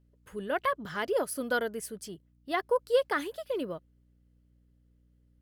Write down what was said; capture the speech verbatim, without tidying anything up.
ଫୁଲଟା ଭାରି ଅସୁନ୍ଦର ଦିଶୁଚି । ୟାକୁ କିଏ କାହିଁକି କିଣିବ?